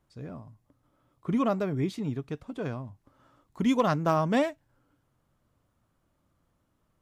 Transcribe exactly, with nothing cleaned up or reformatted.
있어요. 그리고 난 다음에 외신이 이렇게 터져요. 그리고 난 다음에